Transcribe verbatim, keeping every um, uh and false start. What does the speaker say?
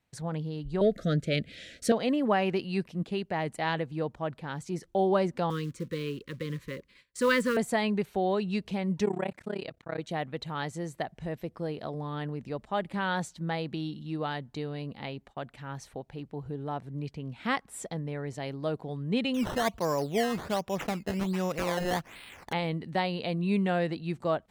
want to hear your content. So any way that you can keep ads out of your podcast is always going to be a benefit. So as I was saying before, you can directly approach advertisers that perfectly align with your podcast. Maybe you are doing a podcast for people who love knitting hats and there is a local knitting shop or a wool shop or something in your area, and they and you know that you've got